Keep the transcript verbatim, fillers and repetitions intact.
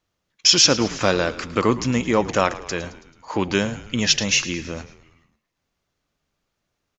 Przyszedł Felek, brudny i obdarty, chudy i nieszczęśliwy.